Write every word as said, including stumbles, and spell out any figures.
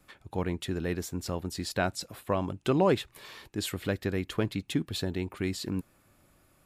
according to the latest insolvency stats from Deloitte. This reflected a twenty-two percent increase in